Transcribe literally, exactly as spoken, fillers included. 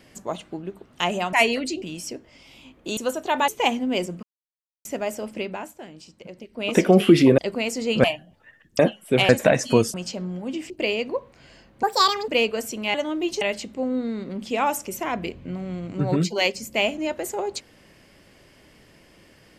transporte público, aí realmente caiu de difícil. E se você trabalha externo mesmo, você vai sofrer bastante. Eu te conheço. Não tem como gente, fugir, né? Eu conheço gente. É, é você vai é, estar exposto. Realmente é muito difícil emprego. Porque era um emprego, assim, era num ambiente, era tipo um, um quiosque, sabe? Num, num uhum. outlet externo, e a pessoa, tipo,